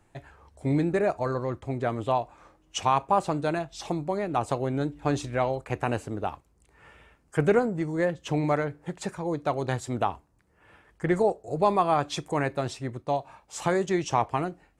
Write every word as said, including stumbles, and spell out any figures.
국민들의 언론을 통제하면서 좌파 선전의 선봉에 나서고 있는 현실이라고 개탄했습니다. 그들은 미국의 종말을 획책하고 있다고도 했습니다. 그리고 오바마가 집권했던 시기부터 사회주의 좌파는